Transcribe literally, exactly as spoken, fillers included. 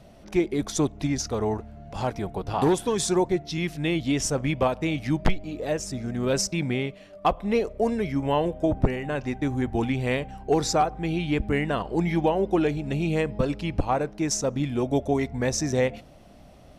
के एक सौ तीस करोड़ भारतीयों को था। दोस्तों, इसरो के चीफ ने ये सभी बातें यूपीईएस यूनिवर्सिटी में अपने उन युवाओं को प्रेरणा देते हुए बोली हैं और साथ में ही ये प्रेरणा उन युवाओं को नहीं है बल्कि भारत के सभी लोगों को एक मैसेज है